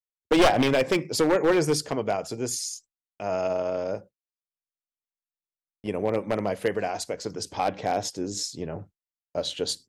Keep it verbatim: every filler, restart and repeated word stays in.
but yeah, I mean, I think so. Where, where does this come about? So this, uh, you know, one of one of my favorite aspects of this podcast is, you know, us just